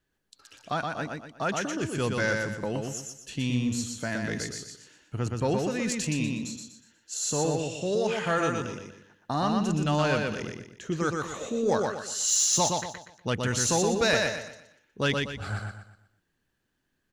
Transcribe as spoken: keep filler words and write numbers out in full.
I, I, I, I truly feel bad for both teams' fan bases, because both of these teams so wholeheartedly, undeniably, to their core, suck. Like, they're so bad. Like,